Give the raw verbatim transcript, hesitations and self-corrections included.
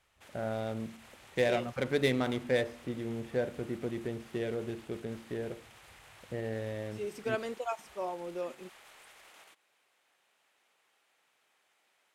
ehm, che erano proprio dei manifesti di un certo tipo di pensiero, del suo pensiero. E, Sì, sicuramente era scomodo.